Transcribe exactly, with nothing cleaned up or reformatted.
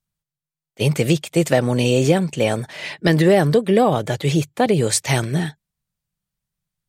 Det är inte viktigt vem hon är egentligen, men du är ändå glad att du hittade just henne.